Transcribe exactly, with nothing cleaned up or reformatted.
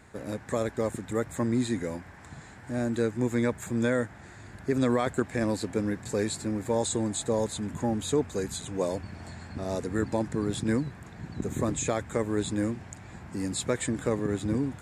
A product offered direct from E-Z-Go. And uh, moving up from there, even the rocker panels have been replaced, and we've also installed some chrome sill plates as well. Uh, the rear bumper is new, the front shock cover is new, the inspection cover is new.